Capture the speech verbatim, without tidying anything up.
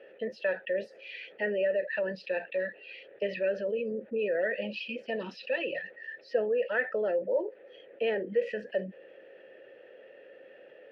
instructors, and the other co-instructor is Rosalie Muir, and she's in Australia. So we are global, and this is a